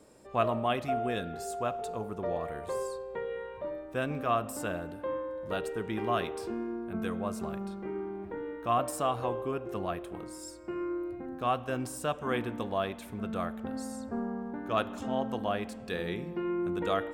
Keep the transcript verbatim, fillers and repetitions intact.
while a mighty wind swept over the waters. Then God said, "Let there be light," and there was light. God saw how good the light was. God then separated the light from the darkness. God called the light day, and the darkness